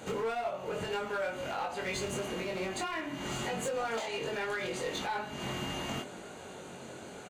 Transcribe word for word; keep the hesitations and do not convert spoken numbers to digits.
grow with the number of observations since the beginning of time, and similarly the memory usage. Um,